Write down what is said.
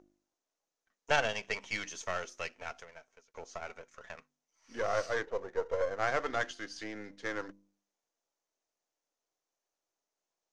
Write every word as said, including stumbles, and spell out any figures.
Not anything huge as far as like not doing that physical side of it for him. Yeah, I, I totally get that, and I haven't actually seen Tanner